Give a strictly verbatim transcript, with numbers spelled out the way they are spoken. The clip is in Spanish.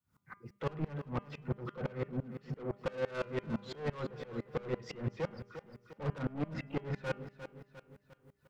historia, como si te gustara ver, si te gustara ver museos, hacer historia de ciencia, o también si quieres saber